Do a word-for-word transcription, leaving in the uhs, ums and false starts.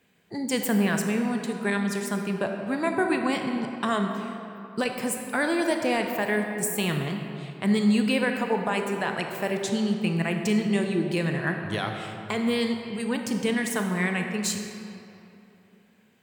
Did something else. Maybe we went to grandma's or something. But remember we went and, um, like, because earlier that day I'd fed her the salmon, and then you gave her a couple bites of that, like, fettuccine thing that I didn't know you had given her. Yeah. And then we went to dinner somewhere, and I think she